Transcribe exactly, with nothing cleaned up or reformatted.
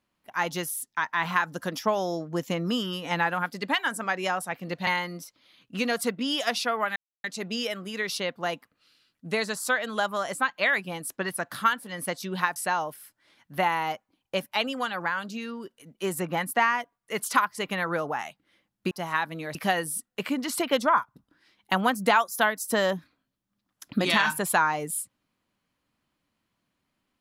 I just, I, I have the control within me and I don't have to depend on somebody else. I can depend, you know, to be a showrunner, to be in leadership, like there's a certain level, it's not arrogance, but it's a confidence that you have self that if anyone around you is against that, it's toxic in a real way to have in your, because it can just take a drop. And once doubt starts to metastasize,